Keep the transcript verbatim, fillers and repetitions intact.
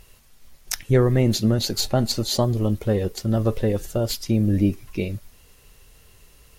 He remains the most expensive Sunderland player to never play a first-team league game.